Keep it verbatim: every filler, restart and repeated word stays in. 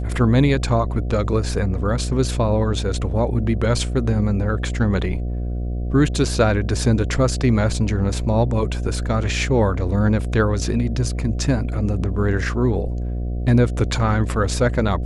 After many a talk with Douglas and the rest of his followers as to what would be best for them in their extremity, Bruce decided to send a trusty messenger in a small boat to the Scottish shore to learn if there was any discontent under the British rule, and if the time for a second